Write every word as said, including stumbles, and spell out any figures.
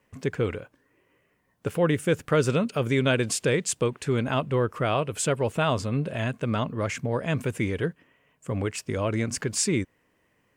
Dakota. The forty-fifth President of the United States spoke to an outdoor crowd of several thousand at the Mount Rushmore Amphitheater, from which the audience could see.